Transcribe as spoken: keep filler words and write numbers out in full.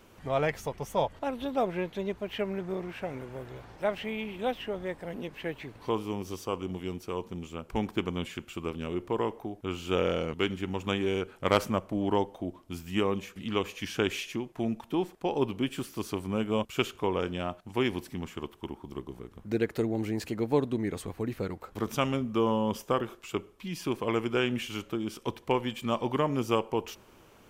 No ale jak co, to co? Bardzo dobrze, to niepotrzebny był ruszony w ogóle. Zawsze iść dla człowieka, nie przeciw. Wchodzą zasady mówiące o tym, że punkty będą się przedawniały po roku, że będzie można je raz na pół roku zdjąć w ilości sześciu punktów po odbyciu stosownego przeszkolenia w Wojewódzkim Ośrodku Ruchu Drogowego. Dyrektor Łomżyńskiego WORD-u Mirosław Oliferuk. Wracamy do starych przepisów, ale wydaje mi się, że to jest odpowiedź na ogromny zapocz